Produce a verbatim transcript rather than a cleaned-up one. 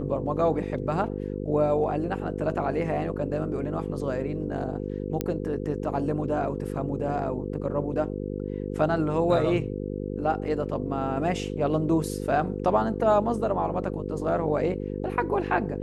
البرمجه وبيحبها وقال لنا احنا الثلاثه عليها يعني، وكان دايما بيقول لنا واحنا صغيرين ممكن تتعلموا ده او تفهموا ده او تجربوا ده. فانا اللي هو أوه. ايه لا ايه ده، طب ما ماشي يلا ندوس، فاهم؟ طبعا انت مصدر معلوماتك وانت صغير هو ايه؟ الحاج والحاجه.